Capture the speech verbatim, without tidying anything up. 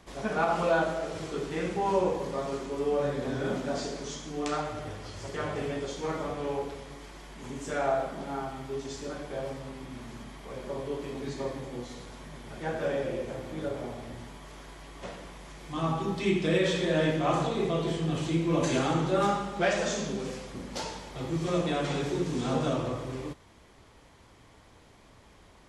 La trappola per tutto il tempo, portando il dolore, la postura, sappiamo che diventa scura quando inizia una digestione per un prodotto in un ristorante fosse. La pianta è tranquilla. Ma tutti i test che hai fatto li hai fatti su una singola pianta? Questa su due. A cui quella pianta è fortunata.